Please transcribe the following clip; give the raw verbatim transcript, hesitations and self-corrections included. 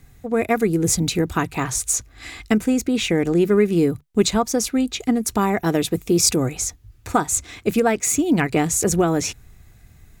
wherever you listen to your podcasts. And please be sure to leave a review, which helps us reach and inspire others with these stories. Plus, if you like seeing our guests as well as